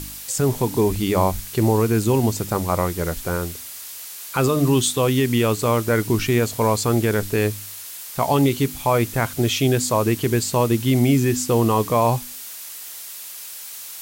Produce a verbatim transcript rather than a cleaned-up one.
سنخ و گروهیا که مورد ظلم و ستم قرار گرفتند. از آن روستایی بیازار در گوشه از خراسان گرفته تا آن یکی پای تخت نشین ساده که به سادگی میزیسته و ناگاه